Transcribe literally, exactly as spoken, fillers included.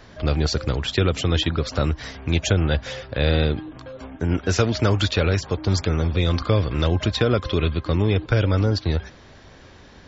Na wniosek nauczyciela przenosi go w stan nieczynny. Zawód nauczyciela jest pod tym względem wyjątkowym. Nauczyciela, który wykonuje permanentnie